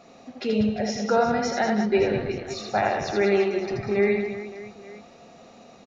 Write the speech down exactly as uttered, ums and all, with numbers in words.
came as Gomez unveiled its files related to Claire